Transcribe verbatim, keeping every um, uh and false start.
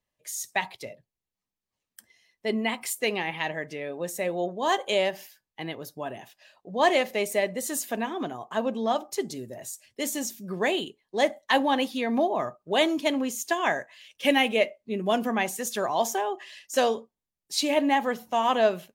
expected. The next thing I had her do was say, well, what if, and it was what if, what if they said, this is phenomenal. I would love to do this. This is great. Let, I want to hear more. When can we start? Can I get, you know, one for my sister also? So she had never thought of